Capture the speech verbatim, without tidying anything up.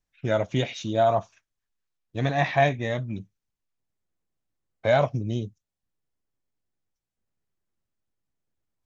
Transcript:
يعرف يحشي، يعرف يعمل اي حاجه يا ابني. هيعرف منين؟